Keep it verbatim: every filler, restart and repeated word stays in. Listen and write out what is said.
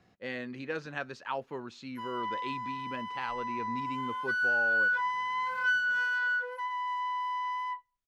and he doesn't have this alpha receiver, the A B mentality of needing the football.